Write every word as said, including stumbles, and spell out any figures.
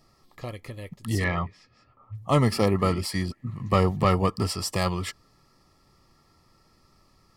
kind of connected series. Yeah. I'm excited by the season, by by what this established.